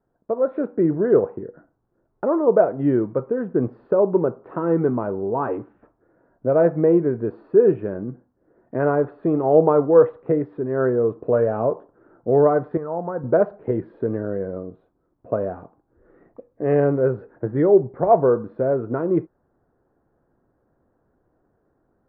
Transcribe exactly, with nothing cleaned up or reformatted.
But let's just be real here. I don't know about you, but there's been seldom a time in my life that I've made a decision and I've seen all my worst case scenarios play out, or I've seen all my best case scenarios play out. And as, as the old proverb says, ninety